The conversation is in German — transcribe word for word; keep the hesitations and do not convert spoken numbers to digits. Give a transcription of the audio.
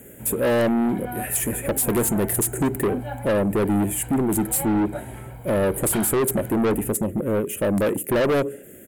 Ähm, ich ich habe es vergessen, der Chris Köpke, ähm, der die Spielmusik zu äh, Crossing Souls macht, dem wollte ich was noch äh, schreiben, weil ich glaube,